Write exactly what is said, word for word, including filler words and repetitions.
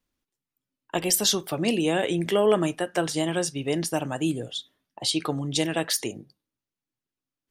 Aquesta subfamília inclou la meitat dels gèneres vivents d'armadillos, així com un gènere extint.